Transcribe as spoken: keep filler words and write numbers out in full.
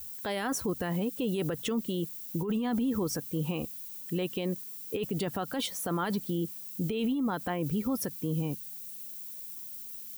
कयास होता है कि ये बच्चों की गुड़ियाँ भी हो सकती हैं, लेकिन एक जफाकश समाज की देवी माताएं भी हो सकती हैं।